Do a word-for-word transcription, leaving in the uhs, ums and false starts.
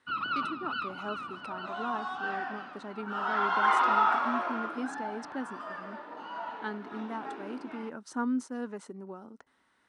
It would not be a healthy kind of life were it not that I do my very best to make the evening of his days pleasant for him, and in that way to be of some service in the world.